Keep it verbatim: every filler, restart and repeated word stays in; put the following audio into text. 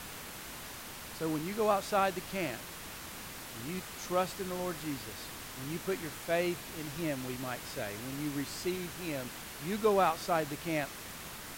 So when you go outside the camp, when you trust in the Lord Jesus, when you put your faith in Him, we might say, when you receive Him, you go outside the camp